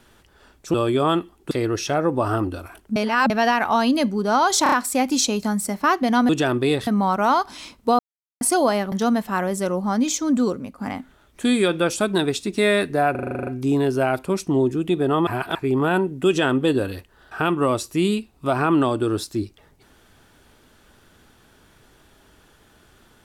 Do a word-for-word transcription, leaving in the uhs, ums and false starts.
چون خدایان خیر و شر رو با هم دارن. بله، و در آیین بودا شخصیتی شیطان صفت به نام دو جنبه مارا با واسه و انجام فرایض روحانیشون دور میکنه. توی یادداشتات نوشتی که در دین زرتشت موجودی به نام اهریمن دو جنبه داره، هم راستی و هم نادرستی.